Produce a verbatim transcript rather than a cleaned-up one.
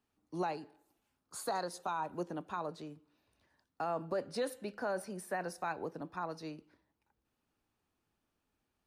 like satisfied with an apology. Um, but just because he's satisfied with an apology,